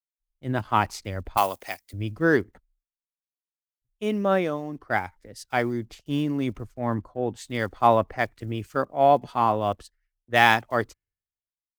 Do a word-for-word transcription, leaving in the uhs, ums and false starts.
in the hot snare polypectomy group. In my own practice, I routinely perform cold snare polypectomy for all polyps that are